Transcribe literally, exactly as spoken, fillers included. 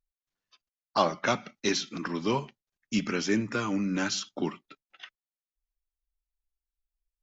El cap és rodó i presenta un nas curt.